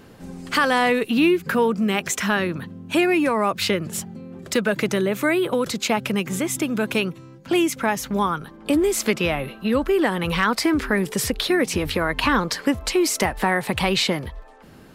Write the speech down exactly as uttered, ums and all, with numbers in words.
Hello, you've called Next Home. Here are your options. To book a delivery or to check an existing booking, please press one. In this video, you'll be learning how to improve the security of your account with two-step verification.